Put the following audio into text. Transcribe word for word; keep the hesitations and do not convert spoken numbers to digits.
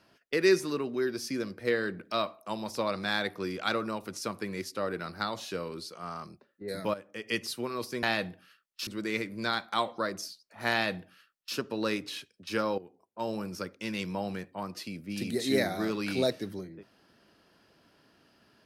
It is a little weird to see them paired up almost automatically. I don't know if it's something they started on house shows, um, yeah. but it's one of those things that had where they had not outright had Triple H, Joe, Owens like in a moment on T V to, get, to yeah, really collectively.